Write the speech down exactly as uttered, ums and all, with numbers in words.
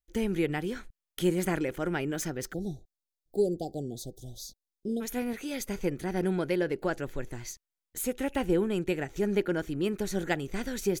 ¿Té embrionario? ¿Quieres darle forma y no sabes cómo? Cuenta con nosotros. Nuestra energía está centrada en un modelo de cuatro fuerzas. Se trata de una integración de conocimientos organizados y